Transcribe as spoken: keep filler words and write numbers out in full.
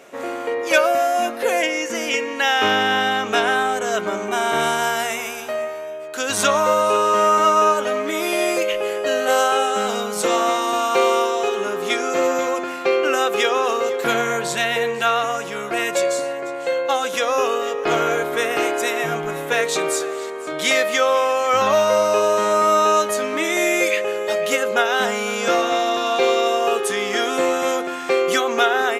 You're crazy and I'm out of my mind, 'cause all of me loves all of you. Love your curves and all your edges, all your perfect imperfections. Give your all to me, I'll give my all to you. You're my